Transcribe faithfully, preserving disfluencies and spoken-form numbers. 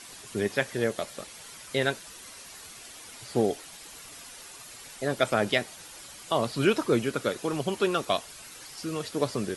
めちゃくちゃ良かった。え、なんか、そう。え、なんかさ、ギャああ、そう、住宅街、住宅街。これも本当になんか、普通の人が住んでる